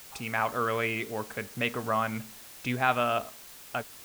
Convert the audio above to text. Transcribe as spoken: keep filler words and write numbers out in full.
team out early or could make a run. Do you have a, a